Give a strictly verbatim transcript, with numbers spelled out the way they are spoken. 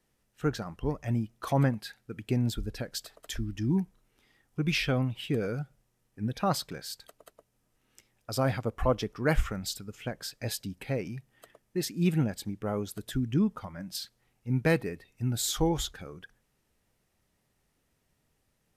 For example, any comment that begins with the text to do will be shown here in the task list. As I have a project reference to the Flex S D K, this even lets me browse the to-do comments embedded in the source code.